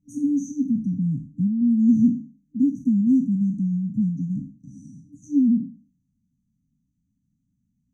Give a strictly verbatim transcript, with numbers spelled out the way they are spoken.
珍しいことがあんまりできていないかなという感じが